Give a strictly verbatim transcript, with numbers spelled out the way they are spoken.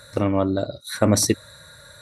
مثلا ولا خمس ست.